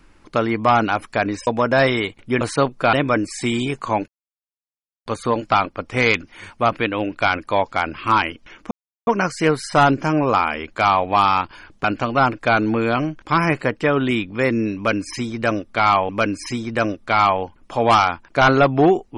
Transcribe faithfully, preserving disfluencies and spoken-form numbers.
ตาลิบานอัฟกานิสถานบ่ได้ยึดประสบการณ์ในบัญชีของกระทรวงต่างประเทศว่าเป็นองค์การก่อการร้ายพวกนักเชี่ยวชาญทั้งหลายกล่าวว่าปัญหาทางด้านการเมืองพาให้กับเจ้าหลีกเว้นบัญชีดังกล่าวบัญชีดังกล่าวเพราะว่าการระบุ